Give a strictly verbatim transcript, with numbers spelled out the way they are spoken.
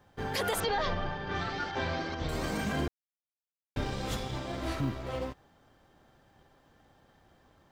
私は